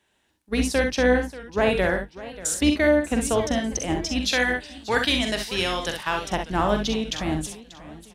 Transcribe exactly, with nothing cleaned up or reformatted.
researcher, writer, speaker, consultant, and teacher working in the field of how technology transforms